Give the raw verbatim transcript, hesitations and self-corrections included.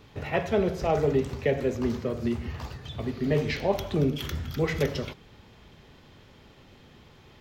hetvenöt százalék kedvezményt adni, amit mi meg is adtunk, most meg csak